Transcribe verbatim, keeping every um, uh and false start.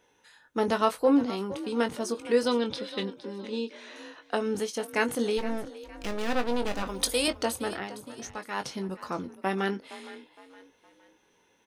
man darauf rumdenkt, wie man versucht, Lösungen zu finden, wie ähm, sich das ganze Leben ja mehr oder weniger darum dreht, dass man einen guten Spagat hinbekommt, weil man